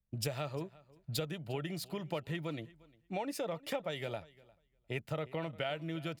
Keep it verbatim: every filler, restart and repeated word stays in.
ଯାହା ହଉ, ଯଦି ବୋର୍ଡିଂ ସ୍କୁଲ ପଠେଇବନି, ମଣିଷ ରକ୍ଷା ପାଇଗଲା। ଏଥର କ'ଣ ବ୍ୟାଡ୍ ନ୍ୟୁଜ୍ ଅଛି?